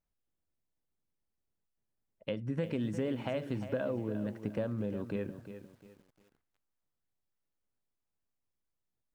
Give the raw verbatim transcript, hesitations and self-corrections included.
اديتك اللي زي الحافز بقى وانك تكمل وكده.